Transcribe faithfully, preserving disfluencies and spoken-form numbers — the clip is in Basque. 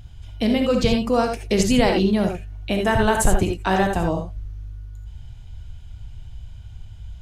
Hemengo jainkoak ez dira inor, endar latzatik haratago.